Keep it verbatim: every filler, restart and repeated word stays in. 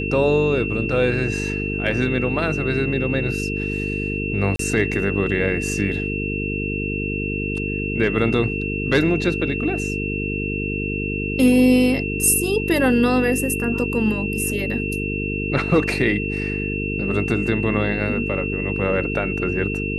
todo, de pronto a veces, a veces miro más, a veces miro menos. No sé qué te podría decir. De pronto, ¿ves muchas películas? Eh, sí, pero no a veces tanto como quisiera. Ok, de pronto el tiempo no deja para que uno pueda ver tanto, ¿cierto?